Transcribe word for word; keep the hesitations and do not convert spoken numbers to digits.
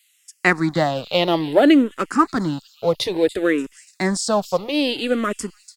every day, and I'm running a company or two or three. And so for me, even my t-